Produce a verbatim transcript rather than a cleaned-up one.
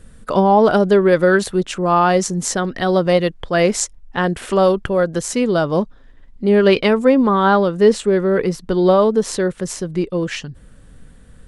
All other rivers which rise in some elevated place and flow toward the sea level, nearly every mile of this river is below the surface of the ocean.